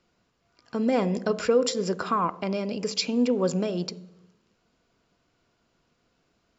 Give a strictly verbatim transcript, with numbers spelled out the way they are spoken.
A man approached the car and an exchange was made.